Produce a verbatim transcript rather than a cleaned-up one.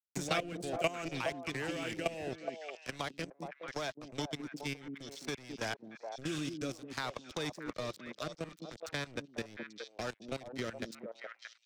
This is how it's done. Here I go. And my empty threat, moving the team to a city that really doesn't have a place for us. I'm going to pretend that they aren't going to be our next